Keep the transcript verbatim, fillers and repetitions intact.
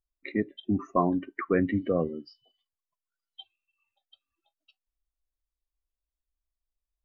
Kid who found twenty dollars.